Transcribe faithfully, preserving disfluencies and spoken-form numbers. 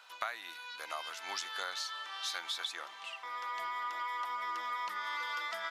Espai de noves músiques, sensacions.